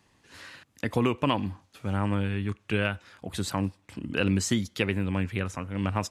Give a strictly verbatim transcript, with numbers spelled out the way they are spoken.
Jag kollade upp honom. För han har gjort eh, också sound, eller musik. Jag vet inte om han har gjort hela soundtrack. Men hans